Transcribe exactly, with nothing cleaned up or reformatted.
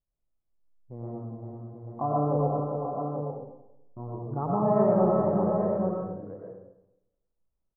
うーん。あの、あの、名前が知りたいですね。